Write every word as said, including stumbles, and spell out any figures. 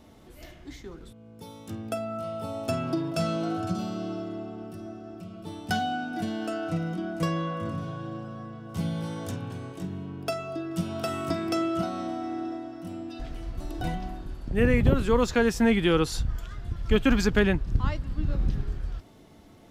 üşüyoruz. Nereye gidiyoruz? Joros Kalesi'ne gidiyoruz. Götür bizi Pelin. Haydi buyurun.